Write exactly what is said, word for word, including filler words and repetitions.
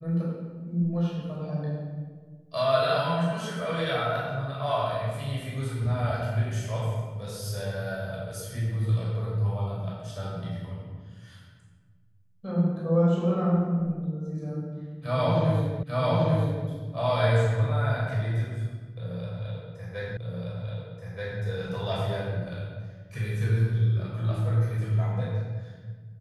انت مشرف على حاجة يعني. اه لا، هو مش مشرف قوي على قد ما انا اه يعني في في جزء منها كبير اشراف، بس آه بس في الجزء الاكبر ان هو انا ب- بشتغل بايدي كله. فاهمك. هو شغلانة عامة لذيذة يعني، اه محدش بيزهق، اه محدش بيزهق منها. اه هي شغلانه كرييتيف، بتحتاج آه بتحتاج تطلع فيها الكرييتيف، كل الافكار الكرييتيف اللي عندك.